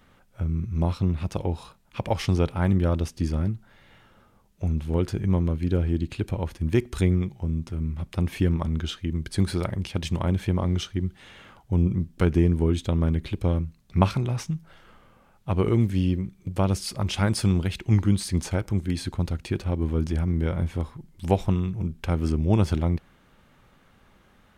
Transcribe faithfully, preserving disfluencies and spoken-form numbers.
ähm, machen. Hatte auch, habe auch schon seit einem Jahr das Design und wollte immer mal wieder hier die Clipper auf den Weg bringen und ähm, habe dann Firmen angeschrieben, beziehungsweise eigentlich hatte ich nur eine Firma angeschrieben und bei denen wollte ich dann meine Clipper machen lassen. Aber irgendwie war das anscheinend zu einem recht ungünstigen Zeitpunkt, wie ich sie kontaktiert habe, weil sie haben mir einfach Wochen und teilweise Monate lang